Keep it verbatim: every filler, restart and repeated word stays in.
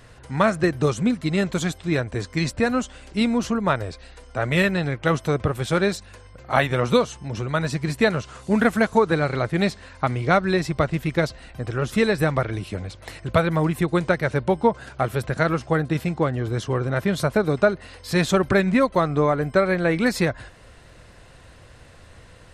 más de dos mil quinientos estudiantes cristianos y musulmanes. También en el claustro de profesores hay de los dos, musulmanes y cristianos, un reflejo de las relaciones amigables y pacíficas entre los fieles de ambas religiones. El padre Mauricio cuenta que hace poco, al festejar los cuarenta y cinco años de su ordenación sacerdotal, se sorprendió cuando, al entrar en la iglesia,